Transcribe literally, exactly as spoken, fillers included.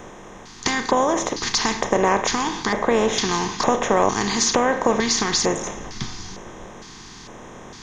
Their goal is to protect the natural, recreational, cultural, and historical resources.